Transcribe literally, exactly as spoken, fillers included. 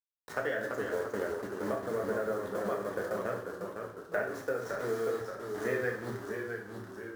Hat er eine Fotografie gemacht, aber wenn er das nochmal verbessert hat, dann ist das äh, sehr, sehr gut, sehr, sehr gut. Sehr